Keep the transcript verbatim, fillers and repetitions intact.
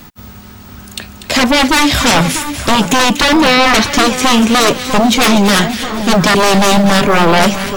Cafodd ei chorff ei gludo nôl at ei theulu yn China yn dilyn ei marwolaeth.